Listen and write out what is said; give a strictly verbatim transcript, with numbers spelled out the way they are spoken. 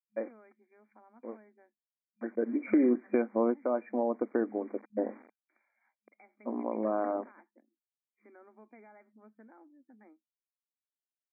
É. Hoje, viu? Falar uma coisa. Mas é difícil. Vamos ver se eu acho uma outra pergunta. Essa Vamos lá. Senão eu não vou pegar leve com você não, viu, também.